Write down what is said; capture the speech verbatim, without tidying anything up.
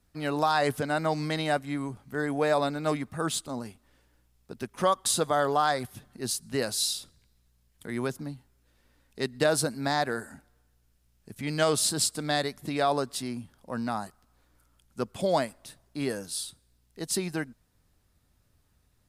in your life, and I know many of you very well, and I know you personally, but the crux of our life is this. Are you with me? It doesn't matter if you know systematic theology or not. The point is, it's either